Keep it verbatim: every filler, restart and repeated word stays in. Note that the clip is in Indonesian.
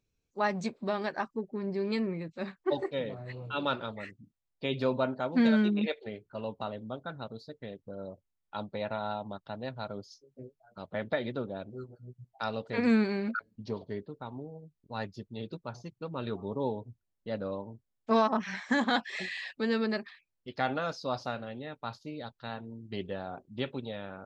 wajib banget aku kunjungin gitu. Oke, aman aman. Kayak jawaban kamu kayak nanti Hmm, mirip nih. Kalau Palembang kan harusnya kayak ke Ampera makannya harus uh, pempek gitu kan. Kalau kayak di mm-mm. Jogja itu kamu wajibnya itu pasti ke Malioboro, ya dong. Wah, bener-bener. Karena suasananya pasti akan beda. Dia punya